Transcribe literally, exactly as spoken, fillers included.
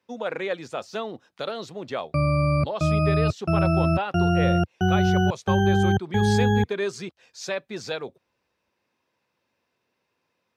Uma realização transmundial. Nosso endereço para contato é Caixa Postal dezoito mil cento e treze, C E P zero